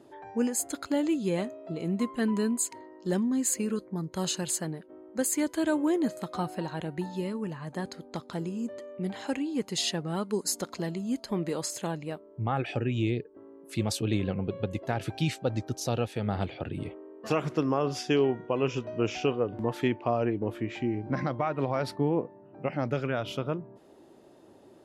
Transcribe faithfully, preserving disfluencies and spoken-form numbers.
والاستقلالية الاندبندنس لما يصيروا ثمانية عشر سنة. بس يا ترى وين الثقافة العربية والعادات والتقاليد من حرية الشباب واستقلاليتهم بأستراليا؟ مع الحرية في مسؤولية، لأنه بدك تعرفي كيف بدك تتصرفي مع هالحرية. تركت المدرسة وبلشت بالشغل، ما في باري ما في شيء. نحن بعد الهاي سكول رحنا دغري على الشغل.